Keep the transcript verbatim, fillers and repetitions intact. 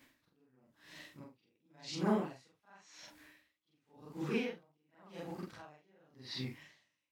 de long. Donc, imaginons la surface qu'il faut recouvrir. Donc, évidemment, il y a beaucoup de travailleurs dessus.